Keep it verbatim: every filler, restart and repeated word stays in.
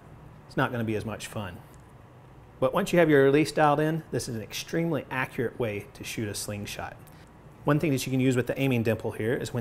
it's not going to be as much fun. But once you have your release dialed in, this is an extremely accurate way to shoot a slingshot. One thing that you can use with the aiming dimple here is when